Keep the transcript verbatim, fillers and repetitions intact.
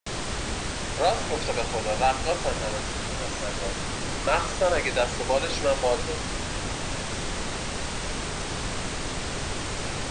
راست گفته به خدا، رقاص هم توسط هستن، مخصوصا اگه دست و بالش من باز باشه.